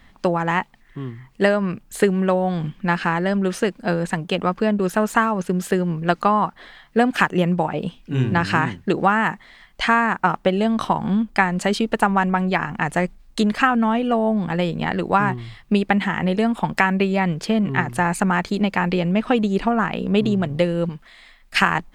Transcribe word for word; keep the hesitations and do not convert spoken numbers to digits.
ตัวแล้วเริ่มซึมลงนะคะเริ่มรู้สึกเออสังเกตว่าเพื่อนดูเศร้าๆซึมๆแล้วก็เริ่มขาดเรียนบ่อยนะคะหรือว่าถ้าเออเป็นเรื่องของการใช้ชีวิตประจำวันบางอย่างอาจจะกินข้าวน้อยลงอะไรอย่างเงี้ยหรือว่ามีปัญหาในเรื่องของการเรียนเช่นอาจจะสมาธิในการเรียนไม่ค่อยดีเท่าไหร่ไม่ดีเหมือนเดิมขาด